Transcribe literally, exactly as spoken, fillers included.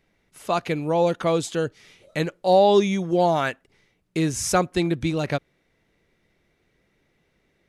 fucking roller coaster, and all you want is something to be like a